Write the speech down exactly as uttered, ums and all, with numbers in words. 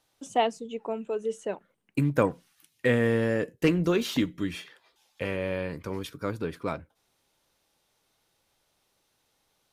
processo de composição? Então, é, tem dois tipos. É, então, vou explicar os dois, claro.